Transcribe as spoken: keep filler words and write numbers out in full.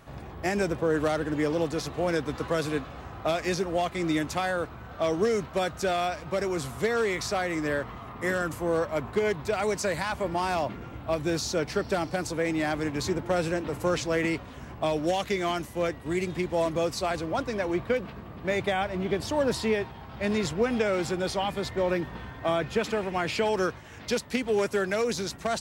End of the parade route are going to be a little disappointed that the president uh, isn't walking the entire uh, route, but uh, but it was very exciting there, Aaron, for a good, I would say, half a mile of this uh, trip down Pennsylvania Avenue to see the president, the first lady, uh, walking on foot, greeting people on both sides. And one thing that we could make out, and you can sort of see it in these windows in this office building uh, just over my shoulder, just people with their noses pressed